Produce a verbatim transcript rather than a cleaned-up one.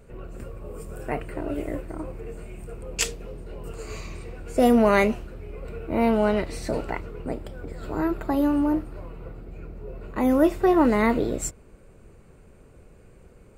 Red curly hair girl. Same one. And I want it so bad. Like, I just want to play on one. I always play on Abby's.